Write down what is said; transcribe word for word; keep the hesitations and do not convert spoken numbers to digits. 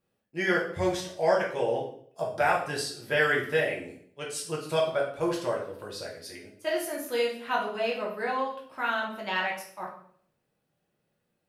New York Post article about this very thing. Let's let's talk about Post article for a second, Seton. Citizen Sleuth: How the Wave of Real Crime Fanatics Are